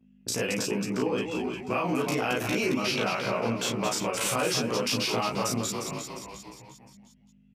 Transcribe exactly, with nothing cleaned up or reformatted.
der längst unten durch? Warum wird die AfD immer stärker und was läuft falsch in deutschen Staaten?